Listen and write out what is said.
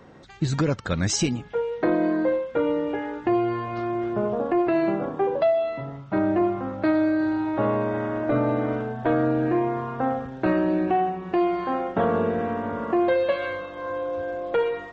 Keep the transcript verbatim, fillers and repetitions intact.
из городка на Сене.